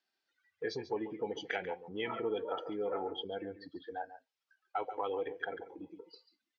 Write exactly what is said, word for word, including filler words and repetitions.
Es un político mexicano, miembro del Partido Revolucionario Institucional, ha ocupado varios cargos políticos.